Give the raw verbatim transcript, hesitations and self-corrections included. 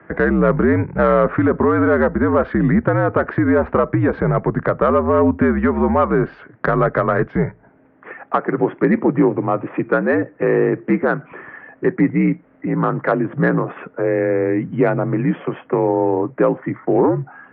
Καΐλ Λαμπρή, φίλε πρόεδρε, αγαπητέ Βασίλη, ήταν ένα ταξίδι αστραπή για σένα από ό,τι κατάλαβα, ούτε δύο εβδομάδες καλά-καλά, έτσι? Ακριβώς, περίπου δύο εβδομάδες ήταν. Ε, πήγαν, επειδή ήμουν καλεσμένος ε, για να μιλήσω στο Delphi Forum,